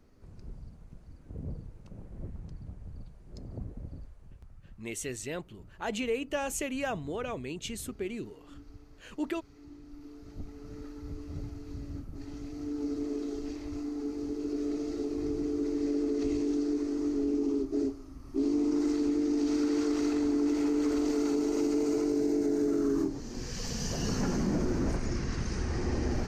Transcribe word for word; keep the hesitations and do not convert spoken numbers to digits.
Nesse exemplo, a direita seria moralmente superior. O que eu...